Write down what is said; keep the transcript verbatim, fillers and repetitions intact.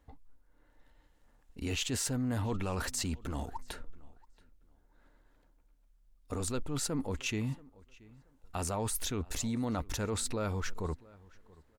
Ještě jsem nehodlal chcípnout. Rozlepil jsem oči a zaostřil přímo na přerostlého škorubu.